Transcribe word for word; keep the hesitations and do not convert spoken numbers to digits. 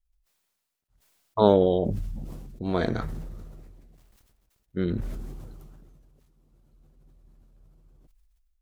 おー、ほんまやな。うん。